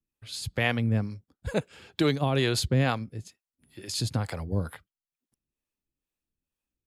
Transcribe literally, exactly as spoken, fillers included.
spamming them, doing audio spam, it's, it's just not going to work.